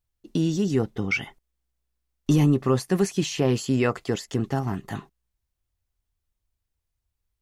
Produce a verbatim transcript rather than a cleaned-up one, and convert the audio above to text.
И ее тоже. Я не просто восхищаюсь ее актерским талантом.